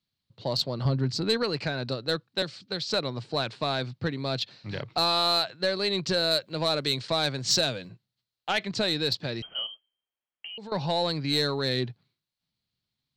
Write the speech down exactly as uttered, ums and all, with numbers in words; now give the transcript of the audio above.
plus one hundred. So they really kind of don't. They're they're they're set on the flat five pretty much. Yeah. Uh, they're leaning to Nevada being five and seven. I can tell you this, Petty. Overhauling the air raid